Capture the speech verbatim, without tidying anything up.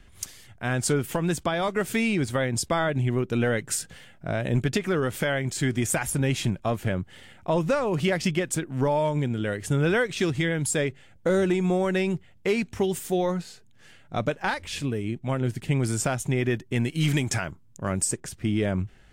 And so from this biography, he was very inspired and he wrote the lyrics, uh, in particular referring to the assassination of him. Although he actually gets it wrong in the lyrics. And in the lyrics, you'll hear him say, early morning, April fourth. Uh, but actually, Martin Luther King was assassinated in the evening time, around six p.m.